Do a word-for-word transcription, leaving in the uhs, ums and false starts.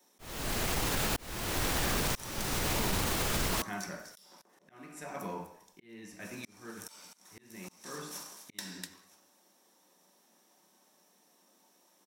Contrast. Now, Nick Szabo is, I think you heard his name first in